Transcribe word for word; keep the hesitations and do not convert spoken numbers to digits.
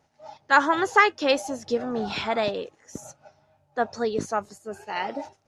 The homicide case has given me headaches, the police officer said.